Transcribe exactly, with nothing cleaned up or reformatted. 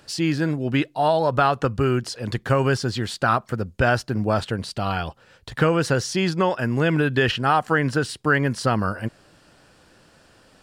season will be all about the boots, and Tecovas is your stop for the best in Western style. Tecovas has seasonal and limited edition offerings this spring and summer, and